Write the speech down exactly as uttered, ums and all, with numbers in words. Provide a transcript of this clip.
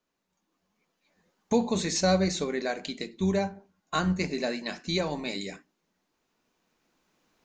Poco se sabe sobre la arquitectura antes de la dinastía omeya.